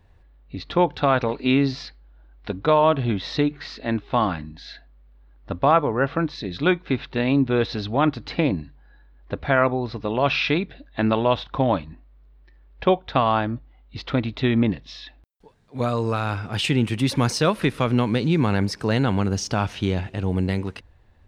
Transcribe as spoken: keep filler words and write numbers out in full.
His talk title is The God Who Seeks and Finds. The Bible reference is Luke fifteen, verses one to ten, the parables of the lost sheep and the lost coin. Talk time is twenty-two minutes. Well, uh, I should introduce myself if I've not met you. My name's Glenn. I'm one of the staff here at Ormond Anglican.